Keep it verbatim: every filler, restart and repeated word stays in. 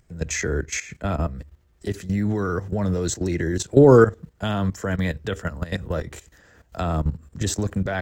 in the church, um, if you were one of those leaders, or um, framing it differently, like um, just looking back